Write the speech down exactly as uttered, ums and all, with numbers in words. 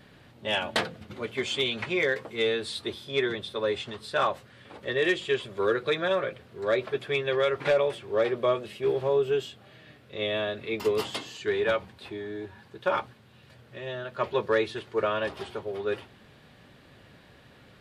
Now, what you're seeing here is the heater installation itself, and it is just vertically mounted right between the rudder pedals, right above the fuel hoses, and it goes straight up to the top. And a couple of braces put on it just to hold it